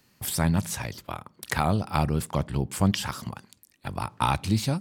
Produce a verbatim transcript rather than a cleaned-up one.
seiner Zeit war. Karl Adolf Gottlob von Schachmann. Er war Adlicher